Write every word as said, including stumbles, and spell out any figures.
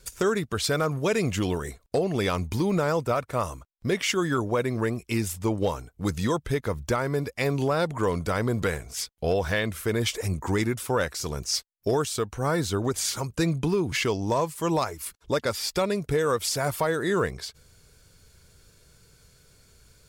thirty percent on wedding jewelry, only on Blue Nile dot com. Make sure your wedding ring is the one with your pick of diamond and lab-grown diamond bands, all hand-finished and graded for excellence. Or surprise her with something blue she'll love for life, like a stunning pair of sapphire earrings.